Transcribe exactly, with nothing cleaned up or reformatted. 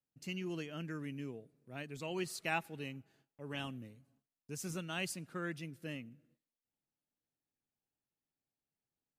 continually under renewal, right? There's always scaffolding around me. This is a nice, encouraging thing.